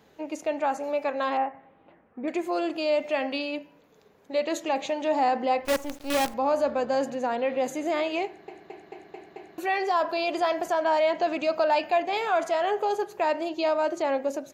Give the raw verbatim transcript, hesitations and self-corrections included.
किस कंट्रास्टिंग में करना है। ब्यूटीफुल के ट्रेंडी लेटेस्ट कलेक्शन जो है ब्लैक ड्रेसेस की है, बहुत ज़बरदस्त डिज़ाइनर ड्रेसेस हैं ये। फ्रेंड्स आपको ये डिज़ाइन पसंद आ रहे हैं तो वीडियो को लाइक कर दें और चैनल को सब्सक्राइब नहीं किया हुआ तो चैनल को सब्सक्राइब